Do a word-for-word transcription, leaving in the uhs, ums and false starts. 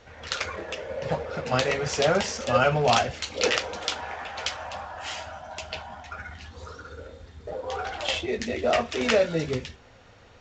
My name is Samus, and I am alive. Shit, nigga, I'll be that nigga.